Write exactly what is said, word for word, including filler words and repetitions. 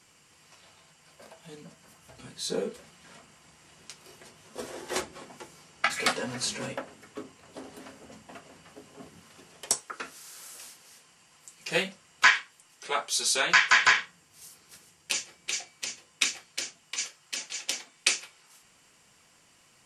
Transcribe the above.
in like so. Just to demonstrate. Okay, claps the same.